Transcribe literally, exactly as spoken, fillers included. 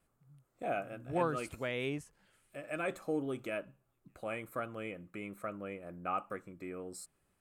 yeah, and, worst and like, ways. And I totally get playing friendly and being friendly and not breaking deals.